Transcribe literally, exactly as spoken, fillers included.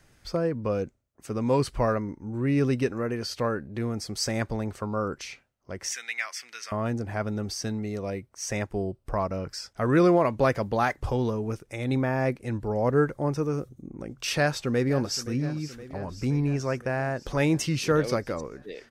website, but for the most part, I'm really getting ready to start doing some sampling for merch, like sending out some designs and having them send me like sample products. I really want a, like a black polo with Animag embroidered onto the like chest or maybe yeah, on the so sleeve. Maybe I want beanies like that. Plain t-shirts, like a